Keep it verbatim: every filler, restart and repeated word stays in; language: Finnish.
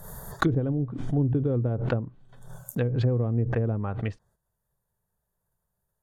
kyselen mun, mun tytöltä, että seuraan niiden elämää, että mistä